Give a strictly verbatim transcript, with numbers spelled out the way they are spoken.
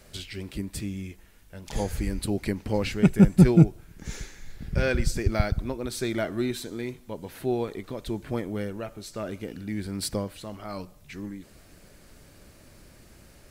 just drinking tea and coffee and talking posh right there until early state, like, I'm not going to say like recently, but before it got to a point where rappers started getting losing stuff, somehow jewelry